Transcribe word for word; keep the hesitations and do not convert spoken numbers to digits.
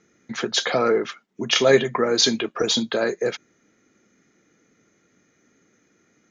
Langford's Cove, which later grows into present-day F.